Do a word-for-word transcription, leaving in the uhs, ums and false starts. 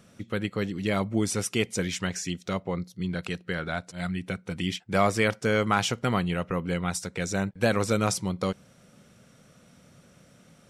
pedig, hogy ugye a Bulls az kétszer is megszívta, pont mind a két példát említetted is, de azért mások nem annyira problémáztak ezen. DeRozan azt mondta, hogy